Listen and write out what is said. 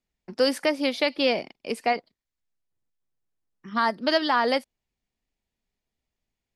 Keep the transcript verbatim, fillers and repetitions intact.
तो इसका शीर्षक ये है इसका। हाँ मतलब लालच।